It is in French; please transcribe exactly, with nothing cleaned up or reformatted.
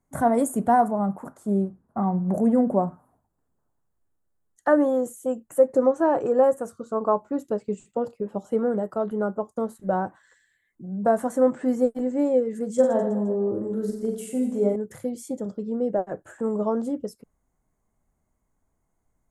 Travailler, c'est pas avoir un cours qui est un brouillon, quoi. Ah, mais c'est exactement ça. Et là, ça se ressent encore plus parce que je pense que forcément, on accorde une importance bah, bah, forcément plus élevée, je veux dire, à nos, nos études et à notre réussite, entre guillemets, bah, plus on grandit parce que